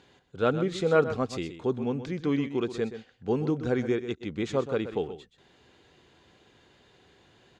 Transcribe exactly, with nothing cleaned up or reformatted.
রণবীর সেনার ধাঁচে খোদ মন্ত্রী তৈরি করেছেন বন্দুকধারীদের একটি বেসরকারি ফৌজ।